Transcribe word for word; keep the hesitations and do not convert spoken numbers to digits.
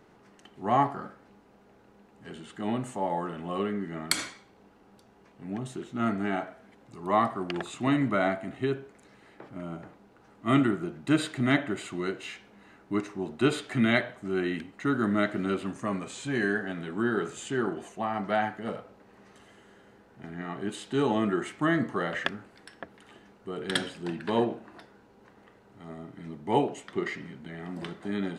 rocker as it's going forward and loading the gun. And once it's done that, the rocker will swing back and hit uh, under the disconnector switch, which will disconnect the trigger mechanism from the sear, and the rear of the sear will fly back up. And now it's still under spring pressure, but as the bolt, uh, and the bolt's pushing it down, but then as